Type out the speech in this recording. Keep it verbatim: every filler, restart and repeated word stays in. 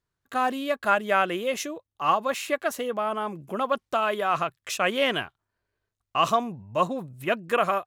सर्वकारीयकार्यालयेषु आवश्यकसेवानां गुणवत्तायाः क्षयेन अहं बहु व्यग्रः अस्मि।